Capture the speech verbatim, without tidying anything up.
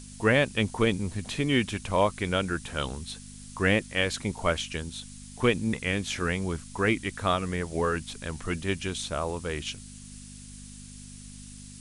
Grant and Quentin continued to talk in undertones, Grant asking questions, Quentin answering with great economy of words and prodigious salivation.